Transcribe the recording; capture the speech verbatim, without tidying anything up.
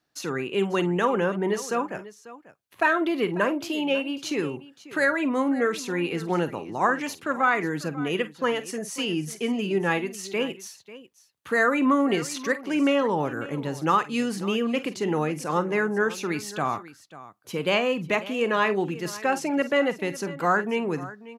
in Winona, Minnesota. Founded in nineteen eighty-two, Prairie Moon Nursery is one of the largest providers of native plants and seeds in the United States. Prairie Moon is strictly mail order and does not use neonicotinoids on their nursery stock. Today, Becky and I will be discussing the benefits of gardening with